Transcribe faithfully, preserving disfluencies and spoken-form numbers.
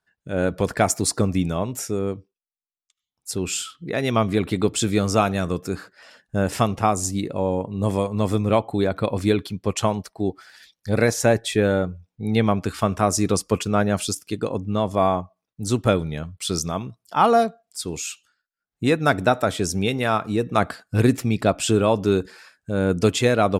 podcastu Skądinąd. Cóż, ja nie mam wielkiego przywiązania do tych fantazji o nowo, nowym roku jako o wielkim początku, resecie. Nie mam tych fantazji rozpoczynania wszystkiego od nowa zupełnie, przyznam. Ale cóż, jednak data się zmienia, jednak rytmika przyrody dociera do